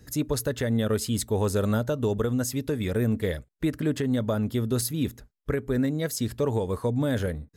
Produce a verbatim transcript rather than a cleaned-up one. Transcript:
ці постачання російського зерна та добрив на світові ринки, підключення банків до свіфт, припинення всіх торгових обмежень,